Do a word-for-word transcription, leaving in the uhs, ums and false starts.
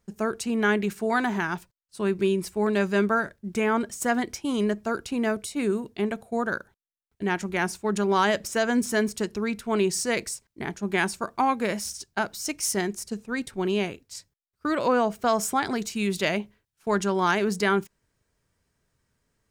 to thirteen ninety-four and a half. Soybeans for November down seventeen to thirteen oh two and a quarter. Natural gas for July up seven cents to three twenty-six. Natural gas for August up six cents to three twenty-eight. Crude oil fell slightly Tuesday. For July, it was down